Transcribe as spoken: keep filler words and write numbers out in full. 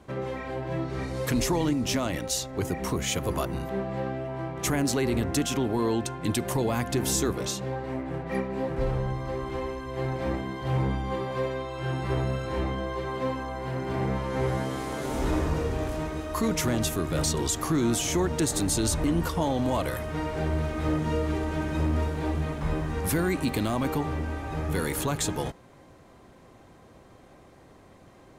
Controlling giants with the push of a button. Translating a digital world into proactive service. Crew transfer vessels cruise short distances in calm water. Very economical, very flexible,